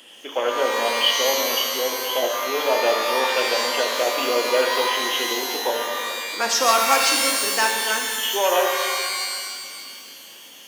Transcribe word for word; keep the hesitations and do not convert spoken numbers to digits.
خارج از دانشگاه دانشجویان ساختگیر و در اونجا گفتن زمانی که از ساعت یازده صبح شروع شده بود تو کار. و شعارها چی بود دقیقاً؟ شعارها